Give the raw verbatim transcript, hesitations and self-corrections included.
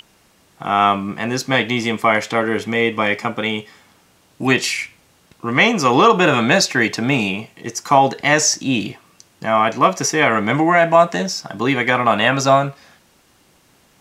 Um, and this magnesium fire starter is made by a company which remains a little bit of a mystery to me. It's called S E. Now, I'd love to say I remember where I bought this. I believe I got it on Amazon.